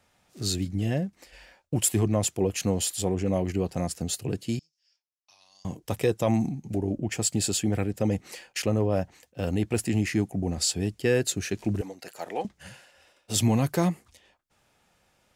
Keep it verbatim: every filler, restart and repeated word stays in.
z Vídně, úctyhodná společnost založená už v devatenáctém století. Také tam budou účastní se svými raritami členové nejprestižnějšího klubu na světě, což je klub de Monte Carlo z Monaka.